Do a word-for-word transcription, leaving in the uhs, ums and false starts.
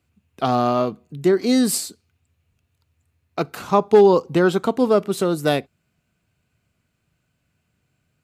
Uh, there is a couple, there's a couple of episodes that